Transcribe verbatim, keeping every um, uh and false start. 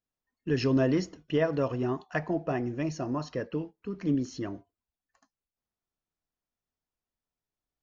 Le journaliste Pierre Dorian accompagne Vincent Moscato toute l'émission.